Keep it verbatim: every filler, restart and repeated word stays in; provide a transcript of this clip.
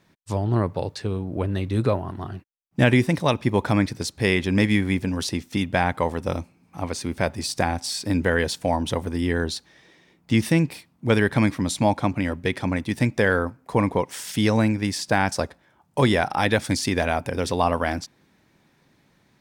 vulnerable to when they do go online. Now, do you think a lot of people coming to this page, and maybe you've even received feedback over the, obviously we've had these stats in various forms over the years. Do you think, whether you're coming from a small company or a big company, do you think they're quote unquote feeling these stats like, oh yeah, I definitely see that out there. There's a lot of rants.